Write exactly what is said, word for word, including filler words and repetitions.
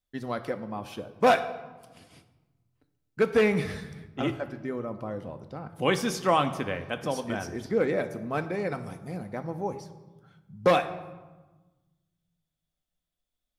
Reason why I kept my mouth shut. But good thing I don't have to deal with umpires all the time. Voice is strong today. That's all that matters. It's, it's good. Yeah, it's a Monday, and I'm like, man, I got my voice. But